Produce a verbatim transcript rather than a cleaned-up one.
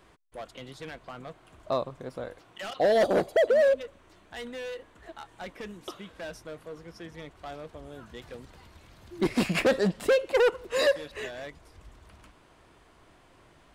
Watch, Angie, see when I climb up? Oh, okay, sorry. Yep. Oh! I knew it! I knew it! I, I couldn't speak fast enough. I was gonna say he's gonna climb up, I'm gonna dick him. You're gonna dick him? Just tagged.